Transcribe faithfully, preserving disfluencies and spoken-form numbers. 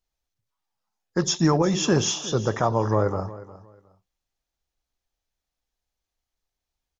"It's the oasis," said the camel-driver.